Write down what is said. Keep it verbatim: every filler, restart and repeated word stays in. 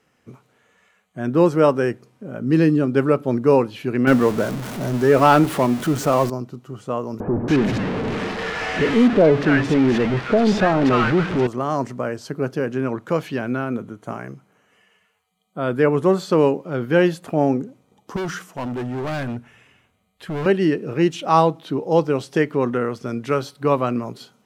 And those were the uh, Millennium Development Goals, if you remember them. And they ran from two thousand to two thousand fifteen. The interesting thing is that at the same time as this was launched by Secretary General Kofi Annan at the time, uh, there was also a very strong push from the U N to really reach out to other stakeholders than just governments